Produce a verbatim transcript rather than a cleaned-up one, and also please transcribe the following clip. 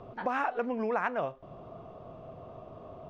บ้าแล้วมึงรู้ร้านเหรอ